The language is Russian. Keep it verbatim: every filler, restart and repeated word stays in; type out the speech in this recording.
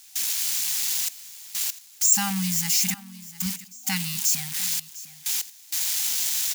Самые изощренные столетия.